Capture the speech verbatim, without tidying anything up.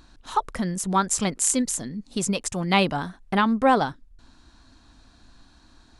Hopkins once lent Simpson, his next-door neighbour, an umbrella.